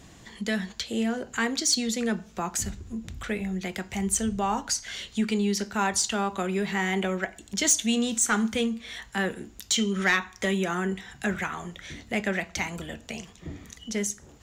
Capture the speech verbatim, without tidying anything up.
the tail, I'm just using a box of crayon, like a pencil box. You can use a cardstock or your hand, or just we need something uh, to wrap the yarn around, like a rectangular thing. Just